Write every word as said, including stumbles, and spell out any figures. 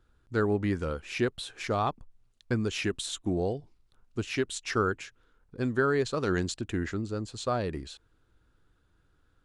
There will be the ship's shop and the ship's school, the ship's church, and various other institutions and societies.